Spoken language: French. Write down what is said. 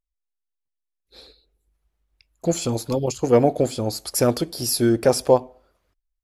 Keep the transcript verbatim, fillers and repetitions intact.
Confiance, non, moi je trouve vraiment confiance. Parce que c'est un truc qui se casse pas.